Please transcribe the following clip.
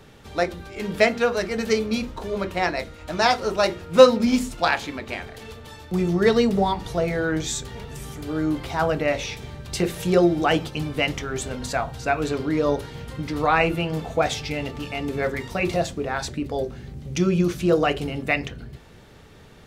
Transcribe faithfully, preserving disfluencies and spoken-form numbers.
like inventive, like it is a neat, cool mechanic, and that is like the least splashy mechanic. We really want players through Kaladesh to feel like inventors themselves. That was a real driving question at the end of every playtest. We'd ask people, do you feel like an inventor?